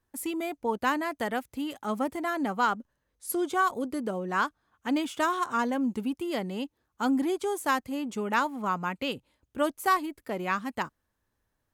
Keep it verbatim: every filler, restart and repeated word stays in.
અસીમે પોતાના તરફથી અવધના નવાબ શુજા ઉદ દૌલા અને શાહ આલમ દ્વિતીયને અંગ્રેજો સાથે જોડાવવા માટે પ્રોત્સાહિત કર્યા હતા.